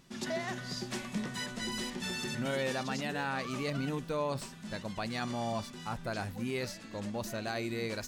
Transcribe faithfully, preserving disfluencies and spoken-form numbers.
nueve de la mañana y diez minutos. Te acompañamos hasta las diez con Voz al Aire. Gracias.